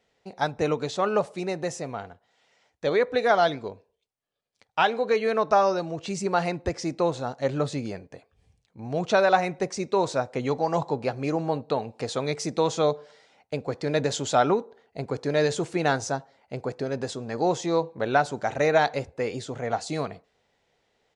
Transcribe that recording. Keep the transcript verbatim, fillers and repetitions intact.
ante lo que son los fines de semana. Te voy a explicar algo. Algo que yo he notado de muchísima gente exitosa es lo siguiente. Mucha de la gente exitosa que yo conozco, que admiro un montón, que son exitosos en cuestiones de su salud, en cuestiones de sus finanzas, en cuestiones de sus negocios, ¿verdad? Su carrera este, y sus relaciones.